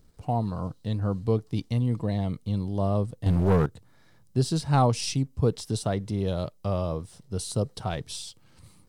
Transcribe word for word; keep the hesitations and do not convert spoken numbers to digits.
Palmer in her book, The Enneagram in Love and Work. This is how she puts this idea of the subtypes